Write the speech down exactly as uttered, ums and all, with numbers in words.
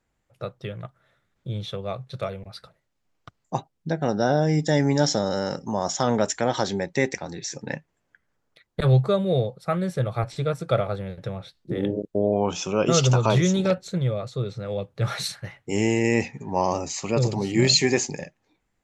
ったっていうような印象がちょっとありますかね。あ、だから大体皆さん、まあさんがつから始めてって感じですよね。いや、僕はもうさんねん生のはちがつから始めてまして、おー、それは意識なのでもう12高いですね。月にはそうですね、終わってましたね。ええ、まあ、それはとても優そうですね。秀ですね。